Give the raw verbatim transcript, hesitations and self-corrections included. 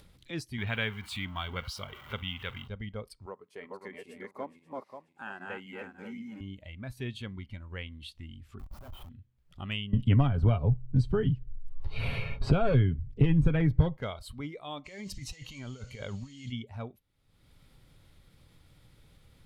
is to head over to my website, w w w dot robert james coaching dot com, and there you leave me a message and we can arrange the free session. I mean, you might as well. It's free. So, in today's podcast, we are going to be taking a look at a really helpful